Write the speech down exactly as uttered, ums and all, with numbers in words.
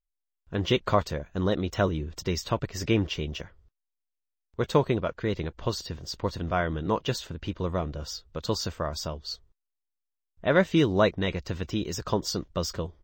I'm Jake Carter, and let me tell you, today's topic is a game changer. We're talking about creating a positive and supportive environment, not just for the people around us, but also for ourselves. Ever feel like negativity is a constant buzzkill?